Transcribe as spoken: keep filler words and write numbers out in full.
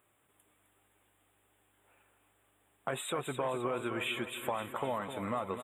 I thought about whether we should find coins and medals